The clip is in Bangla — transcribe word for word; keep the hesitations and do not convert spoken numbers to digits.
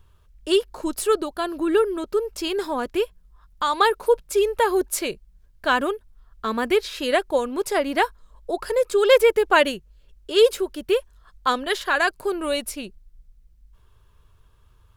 এই খুচরো দোকানগুলোর নতুন চেন হওয়াতে আমার খুব চিন্তা হচ্ছে কারণ আমাদের সেরা কর্মচারীরা ওখানে চলে যেতে পারে, এই ঝুঁকিতে আমরা সারাক্ষণ রয়েছি।